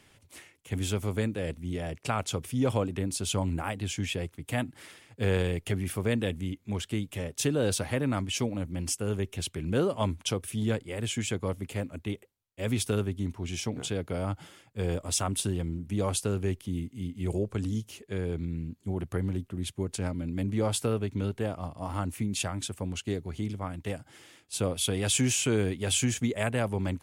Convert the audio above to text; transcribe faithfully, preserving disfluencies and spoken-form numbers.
Kan vi så forvente, at vi er et klart top fire hold i den sæson? Nej, det synes jeg ikke, vi kan. Øh, kan vi forvente, at vi måske kan tillade os at have den ambition, at man stadigvæk kan spille med om top fire? Ja, det synes jeg godt, vi kan, og det er vi stadigvæk i en position ja. til at gøre. Øh, og samtidig, jamen, vi er også stadigvæk i, i Europa League. Øh, nu er det Premier League, du lige spurgte til her, men, men vi er også stadigvæk med der, og, og har en fin chance for måske at gå hele vejen der. Så, så jeg, synes, øh, jeg synes, vi er der, hvor man